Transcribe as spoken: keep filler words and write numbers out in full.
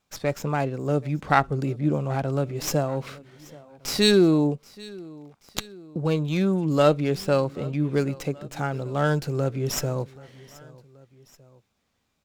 expect somebody to love you properly if you don't know how to love yourself. Two, when you love yourself and you really take the time to learn to love yourself,